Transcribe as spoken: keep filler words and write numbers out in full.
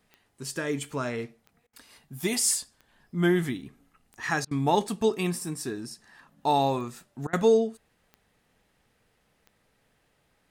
the stage play. This movie has multiple instances of rebel